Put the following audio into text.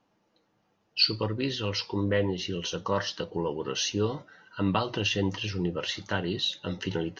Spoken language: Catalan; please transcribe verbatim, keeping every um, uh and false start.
Supervisa els convenis i els acords de col·laboració amb altres centres universitaris amb finalitat